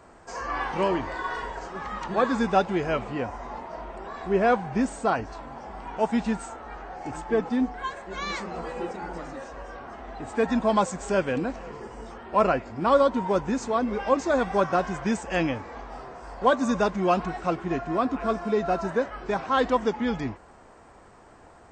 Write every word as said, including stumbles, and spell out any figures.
drawing. What is it that we have here? We have this side, of which it's it's thirteen. It's thirteen comma six seven. All right. Now that we've got this one, we also have got that is this angle. What is it that we want to calculate? We want to calculate that is the, the height of the building.